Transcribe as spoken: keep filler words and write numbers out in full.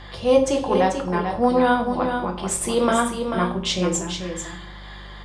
keti kula na kunywa kwa kisima na kucheza.